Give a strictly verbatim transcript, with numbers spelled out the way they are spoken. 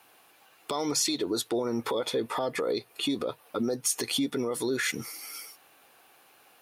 Balmaceda was born in Puerto Padre, Cuba, amidst the Cuban Revolution.